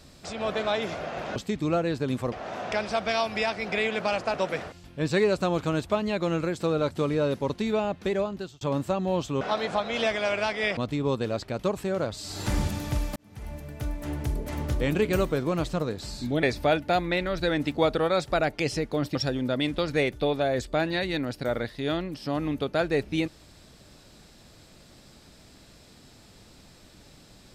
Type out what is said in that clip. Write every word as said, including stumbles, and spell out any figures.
Tengo ahí los titulares del informe. Que nos ha pegado un viaje increíble para estar a tope. Enseguida estamos con España, con el resto de la actualidad deportiva, pero antes os avanzamos lo... a mi familia, que la verdad que... motivo de las catorce horas. Enrique López, buenas tardes. Buenas, faltan menos de veinticuatro horas para que se constituyan los ayuntamientos de toda España y en nuestra región son un total de cien...